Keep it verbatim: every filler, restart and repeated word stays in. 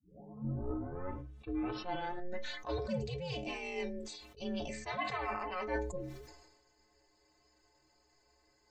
مثلا او ممكن تجيبي يعني السمك على العدد كله.